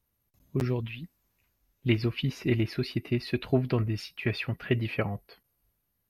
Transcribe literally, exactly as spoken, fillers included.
Aujourd'hui, les offices et les sociétés se trouvent dans des situations très différentes.